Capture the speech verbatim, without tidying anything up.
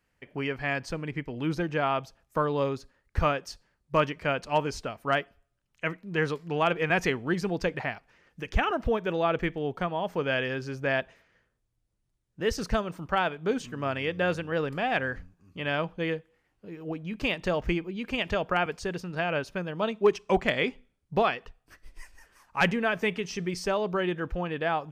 We have had so many people lose their jobs, furloughs, cuts, budget cuts, all this stuff, right? Every, there's a, a lot of, and that's a reasonable take to have. The counterpoint that a lot of people will come off with that is, is that this is coming from private booster money. It doesn't really matter, you know. They, you can't tell people, you can't tell private citizens how to spend their money. Which, okay, but I do not think it should be celebrated or pointed out